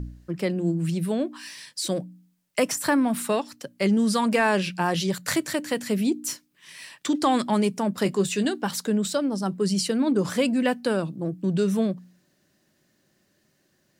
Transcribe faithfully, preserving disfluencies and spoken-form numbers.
dans lesquelles nous vivons sont extrêmement fortes. Elles nous engagent à agir très, très, très, très vite, tout en, en étant précautionneux parce que nous sommes dans un positionnement de régulateur. Donc, nous devons